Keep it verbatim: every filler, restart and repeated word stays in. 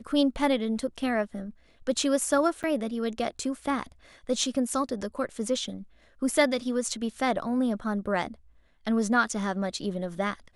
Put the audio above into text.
Queen petted and took care of him, but she was so afraid that he would get too fat that she consulted the court physician, who said that he was to be fed only upon bread, and was not to have much even of that.